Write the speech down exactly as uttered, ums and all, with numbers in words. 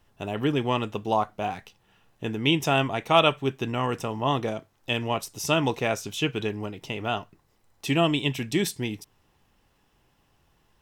and I really wanted the block back. In the meantime, I caught up with the Naruto manga and watched the simulcast of Shippuden when it came out. Toonami introduced me